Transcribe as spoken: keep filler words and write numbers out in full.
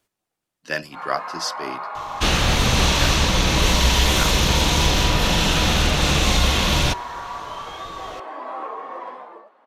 Then he dropped his spade.